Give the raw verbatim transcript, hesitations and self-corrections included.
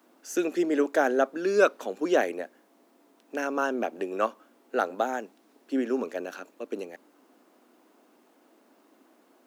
ซึ่งพี่ไม่รู้การรับเลือกของผู้ใหญ่เนี่ยหน้าม่านแบบหนึ่งเนาะหลังบ้านพี่ไม่รู้เหมือนกันนะครับว่าเป็นยังไง